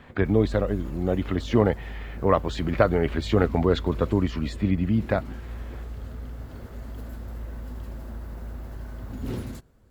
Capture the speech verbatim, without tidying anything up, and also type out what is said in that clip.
Per noi sarà una riflessione o la possibilità di una riflessione con voi ascoltatori sugli stili di vita